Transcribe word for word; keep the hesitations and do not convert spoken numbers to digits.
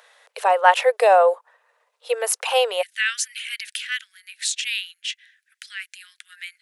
If I let her go, he must pay me a thousand head of cattle in exchange, replied the old woman.